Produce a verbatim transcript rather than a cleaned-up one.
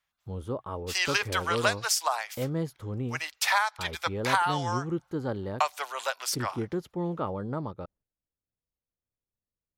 म्हजो आवडतो खेळगडो एम एस धोनी आयपीएलांतल्यान निवृत्त जाल्ल्याक क्रिकेटच पळोवंक आवडना म्हाका.